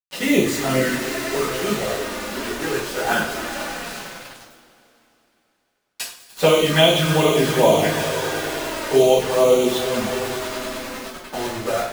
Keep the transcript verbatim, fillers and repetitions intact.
Keys. I mean, work too hard. It really sad. So imagine what it is like for those on that